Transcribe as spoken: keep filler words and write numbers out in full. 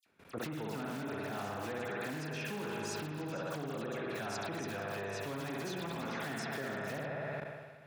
But people turn the car electric, and it's sure as simple that all electric cars fitted out there, so I made this one on a transparent head.